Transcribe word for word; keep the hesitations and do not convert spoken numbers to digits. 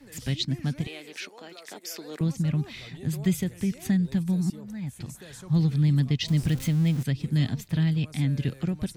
безпечних матеріалів шукають капсули розміром з десятицентову монету. Головний медичний працівник Західної Австралії Ендрю Робертсон